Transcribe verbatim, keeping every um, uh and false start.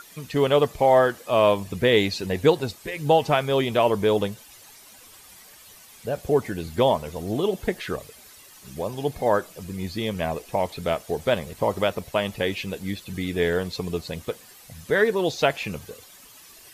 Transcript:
to another part of the base, and they built this big multi-million dollar building. That portrait is gone. There's a little picture of it. One little part of the museum now that talks about Fort Benning. They talk about the plantation that used to be there and some of those things, but a very little section of this.